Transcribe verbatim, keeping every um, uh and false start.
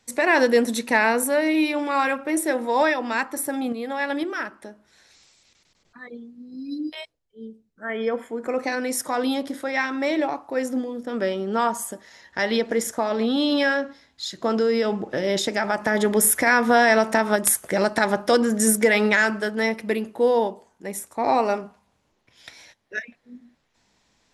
Esperada dentro de casa e uma hora eu pensei, eu vou, eu mato essa menina ou ela me mata. Aí, aí eu fui, coloquei ela na escolinha, que foi a melhor coisa do mundo também. Nossa, ali ia pra escolinha, che- quando eu eh, chegava à tarde eu buscava, ela tava, des- ela tava toda desgrenhada, né, que brincou na escola.